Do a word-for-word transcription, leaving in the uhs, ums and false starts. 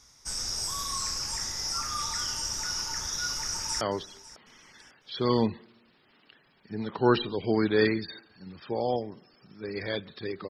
House. So, in the course of the holy days in the fall, they had to take